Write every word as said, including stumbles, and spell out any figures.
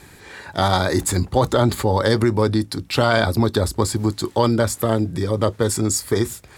Uh, it's important for everybody to try as much as possible to understand the other person's faith